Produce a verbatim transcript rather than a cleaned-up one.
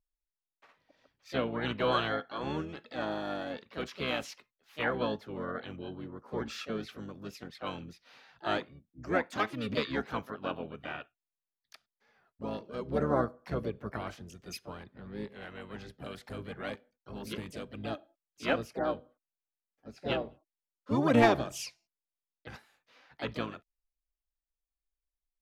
So we're going to go on our own uh, Coach K-esque farewell tour, and we'll we record shows from listeners' homes. Uh, Greg, talk to me about your comfort level with that. Well, uh, what are our COVID precautions at this point? I mean, I mean we're just post-COVID, right? The whole state's opened up. So yep. let's go. Let's go. Yep. Who would have us? I don't know.